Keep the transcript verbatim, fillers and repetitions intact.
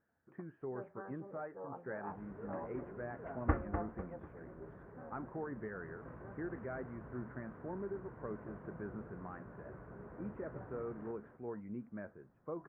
Go-to source for insights and strategies in the H V A C, plumbing, and roofing industry. I'm Corey Barrier, here to guide you through transformative approaches to business and mindset. Each episode will explore unique methods, focus